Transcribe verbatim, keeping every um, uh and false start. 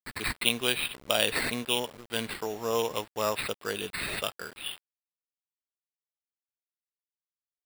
distinguished by a single ventral row of well-separated suckers.